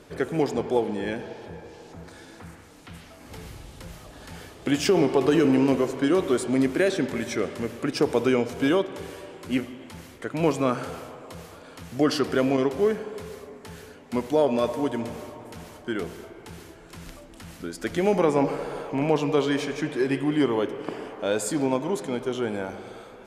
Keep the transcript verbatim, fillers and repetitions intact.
Как можно плавнее. Плечо мы подаем немного вперед, то есть мы не прячем плечо, мы плечо подаем вперед и как можно больше прямой рукой мы плавно отводим вперед. То есть таким образом мы можем даже еще чуть регулировать силу нагрузки, натяжения